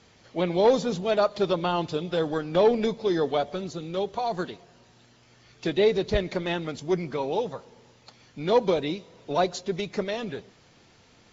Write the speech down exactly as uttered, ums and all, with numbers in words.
When Moses went up to the mountain, there were no nuclear weapons and no poverty. Today, the Ten Commandments wouldn't go over. Nobody likes to be commanded.